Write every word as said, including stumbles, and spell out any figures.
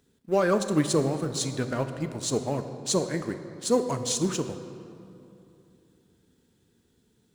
Why else do we so often see devout people so hard, so angry, so unslushable?